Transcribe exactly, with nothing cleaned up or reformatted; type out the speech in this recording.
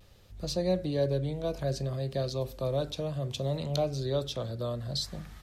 پس اگر بی‌ادبی اینقدر هزینه‌های گزاف دارد چرا همچنان اینقدر زیاد شاهد آن هستیم؟